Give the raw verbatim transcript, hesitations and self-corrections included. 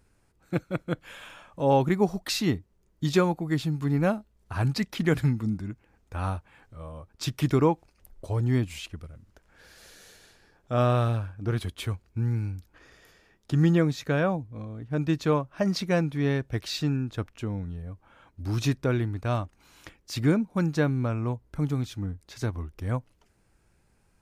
어, 그리고 혹시 잊어먹고 계신 분이나 안 지키려는 분들 다 어, 지키도록 권유해 주시기 바랍니다. 아, 노래 좋죠. 음. 김민영 씨가요, 어, 현디 저 한 시간 뒤에 백신 접종이에요. 무지 떨립니다. 지금 혼잣말로 평정심을 찾아볼게요.